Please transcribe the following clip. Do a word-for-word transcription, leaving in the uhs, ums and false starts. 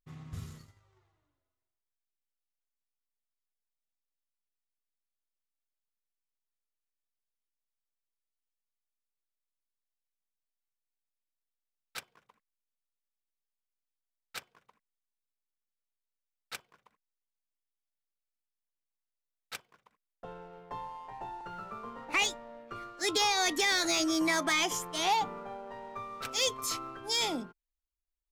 腕を上下に伸ばして。いち、に。